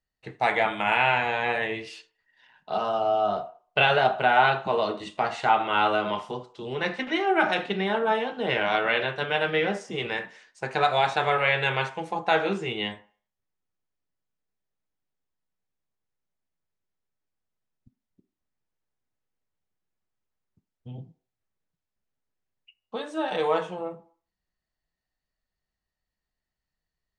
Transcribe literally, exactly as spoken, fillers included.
Que paga mais, ah, pra pra colo despachar a mala é uma fortuna, é que nem a Ry é que nem a Ryanair, a Ryanair também era meio assim, né, só que ela eu achava a Ryanair mais confortávelzinha. Hum. Pois é, eu acho